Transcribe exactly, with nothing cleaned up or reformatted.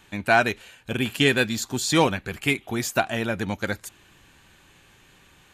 richieda discussione, perché questa è la democrazia.